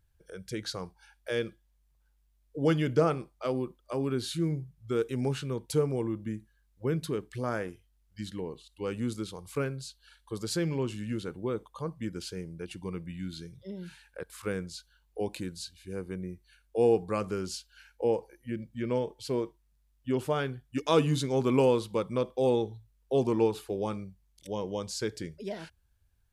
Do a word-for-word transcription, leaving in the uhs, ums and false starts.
and take some. And when you're done, I would I would assume the emotional turmoil would be when to apply these laws. Do I use this on friends? Because the same laws you use at work can't be the same that you're going to be using mm. at friends or kids, if you have any, or brothers, or you you know. So you'll find you are using all the laws, but not all all the laws for one one, one setting. Yeah.